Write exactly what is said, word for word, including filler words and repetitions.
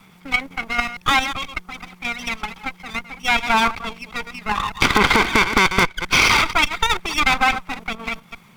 mentioned that I am basically just standing in my kitchen. I said, yeah, yeah, boogie, boogie, rap. I was like, it's going to be, you know, like something that